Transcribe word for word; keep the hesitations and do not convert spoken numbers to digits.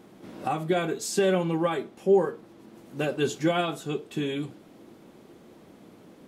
I've got it set on the right port that this drive's hooked to,